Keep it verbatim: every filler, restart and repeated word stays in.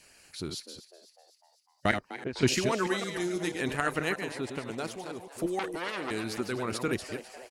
Right? So she wanted to redo the entire financial system, and that's one of the four areas that they want to study.